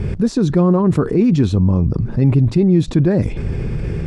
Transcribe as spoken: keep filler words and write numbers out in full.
This has gone on for ages among them and continues today.